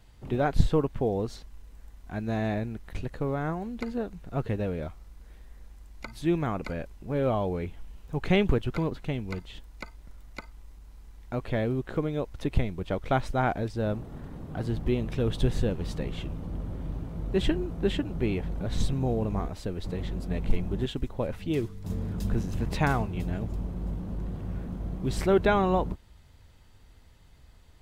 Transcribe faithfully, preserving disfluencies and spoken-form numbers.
Do that to sort of pause, and then click around, is it? Okay, there we are. Zoom out a bit. Where are we? Oh, Cambridge. We're coming up to Cambridge. Okay, we're coming up to Cambridge. I'll class that as um as as being close to a service station. There shouldn't there shouldn't be a, a small amount of service stations near Cambridge. There should be quite a few, because it's the town, you know. We slowed down a lot.